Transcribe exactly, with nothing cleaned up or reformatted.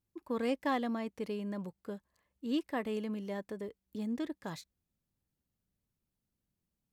കുറെ കാലമായി തിരയുന്ന ബുക്ക് ഈ കടയിലും ഇല്ലാത്തത് എന്തൊരു കഷ്ട